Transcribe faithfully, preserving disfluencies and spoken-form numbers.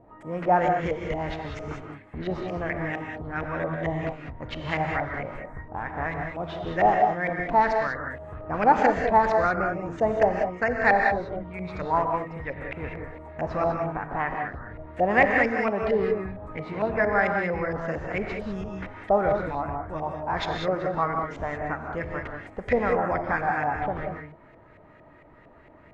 You ain't gotta hit dash. You just enter in, you know, whatever name that you have right there. Okay? Once you do that, enter in the password. Now, when I say the password, I mean the same thing, the same password you use to log into your computer. That's what I mean by password. Then the next thing you want to do is you want to go right here where it says H P PhotoSmart. Well, actually, yours are probably going to stand something different, depending on what kind of uh, printer